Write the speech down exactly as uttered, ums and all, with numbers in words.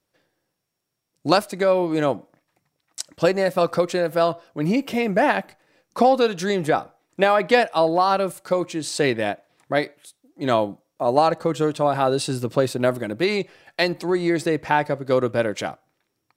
left to go, you know, played in the N F L, coached in the N F L. When he came back, called it a dream job. Now, I get a lot of coaches say that, right? You know, a lot of coaches are talking about how this is the place they're never going to be, and three years they pack up and go to a better job.